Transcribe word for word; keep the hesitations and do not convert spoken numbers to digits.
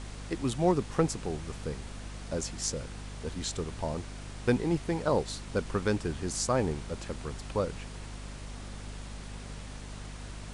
It was more the principle of the thing, as he said, that he stood upon, than anything else that prevented his signing a temperance pledge.